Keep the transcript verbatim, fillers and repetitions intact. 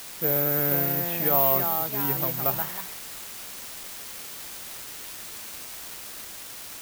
嗯，需要持之以恒吧。